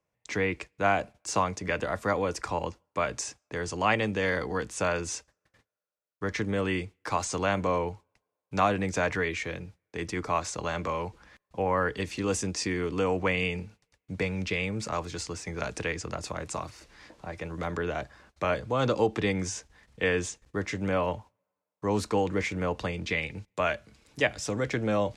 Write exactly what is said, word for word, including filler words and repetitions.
Drake, that song Together, I forgot what it's called, but there's a line in there where it says, Richard Mille cost a Lambo, not an exaggeration, they do cost a Lambo. Or if you listen to Lil Wayne, Bing James, I was just listening to that today, so that's why it's off. I can remember that. But one of the openings is Richard Mille, Rose Gold Richard Mille playing Jane. But yeah, so Richard Mille,